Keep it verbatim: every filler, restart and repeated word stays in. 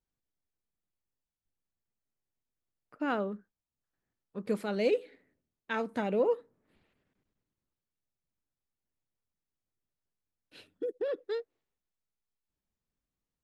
Qual? O que eu falei? Ah, o tarô?